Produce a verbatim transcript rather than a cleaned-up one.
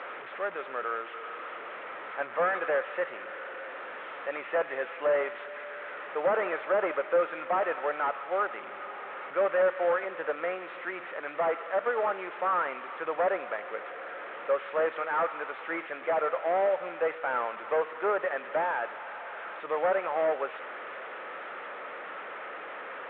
destroyed those murderers, and burned their city. Then he said to his slaves, "The wedding is ready, but those invited were not worthy. Go therefore into the main streets and invite everyone you find to the wedding banquet." Those slaves went out into the streets and gathered all whom they found, both good and bad. So the wedding hall was